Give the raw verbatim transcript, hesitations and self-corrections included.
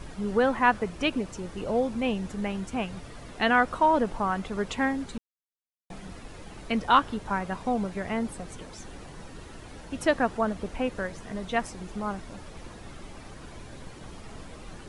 you will have the dignity of the old name to maintain, and are called upon to return to your home and occupy the home of your ancestors. He took up one of the papers and adjusted his monocle.